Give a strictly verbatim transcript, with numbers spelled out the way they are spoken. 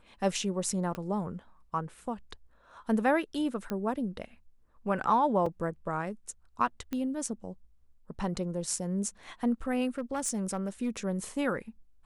if she were seen out alone, on foot, on the very eve of her wedding day, when all well-bred brides ought to be invisible, repenting their sins and praying for blessings on the future in theory,